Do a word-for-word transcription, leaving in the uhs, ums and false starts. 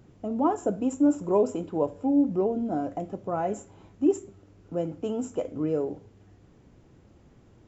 And once a business grows into a full-blown uh, enterprise, this when things get real.